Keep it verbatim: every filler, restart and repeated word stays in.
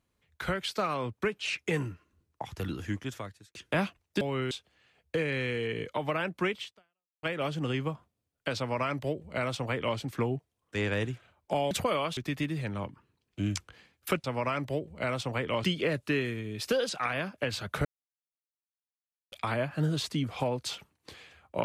Kirkstall Bridge Inn. Åh, oh, det lyder hyggeligt, faktisk. Ja, det, og, øh, og hvor der er en bridge, der er som regel også en river. Altså, hvor der er en bro, er der som regel også en flow. Det er rigtigt. Og det tror jeg også, det er det, det handler om. Mm. For så, hvor der er en bro, er der som regel også. Fordi at øh, stedets ejer, altså Kirk ejer, han hedder Steve Holt.